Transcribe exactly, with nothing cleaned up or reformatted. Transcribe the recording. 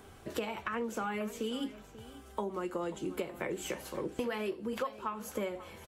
get anxiety, oh my god, you get very stressful. Anyway, we got past it.